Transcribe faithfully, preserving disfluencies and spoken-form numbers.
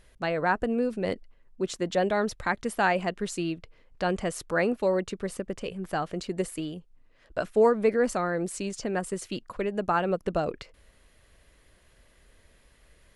By a rapid movement, which the gendarme's practiced eye had perceived, Dantes sprang forward to precipitate himself into the sea, but four vigorous arms seized him as his feet quitted the bottom of the boat.